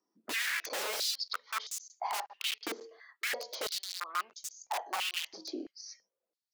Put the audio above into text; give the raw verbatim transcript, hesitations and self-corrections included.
Emissions to have created latitudinal ranges at low latitudes.